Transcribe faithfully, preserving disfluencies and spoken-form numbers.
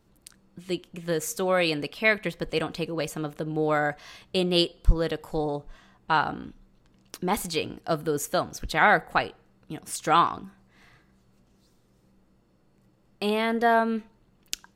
the the story and the characters, but they don't take away some of the more innate political um, messaging of those films, which are quite, you know, strong. And um,